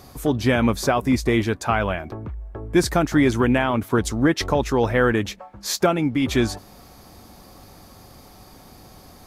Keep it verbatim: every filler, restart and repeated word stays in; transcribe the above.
Full gem of Southeast Asia, Thailand. This country is renowned for its rich cultural heritage, stunning beaches,